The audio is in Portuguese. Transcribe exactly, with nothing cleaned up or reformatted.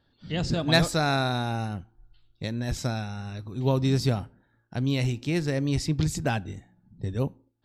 Essa é a maior... Nessa... É nessa... Igual diz assim, ó. A minha riqueza é a minha simplicidade. Entendeu?